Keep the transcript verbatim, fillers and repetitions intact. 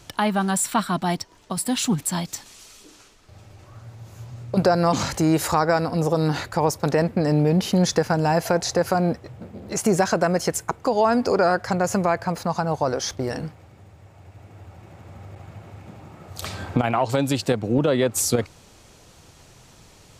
Aiwangers Facharbeit aus der Schulzeit. Und dann noch die Frage an unseren Korrespondenten in München, Stefan Leifert. Stefan, ist die Sache damit jetzt abgeräumt oder kann das im Wahlkampf noch eine Rolle spielen? Nein, auch wenn sich der Bruder jetzt zur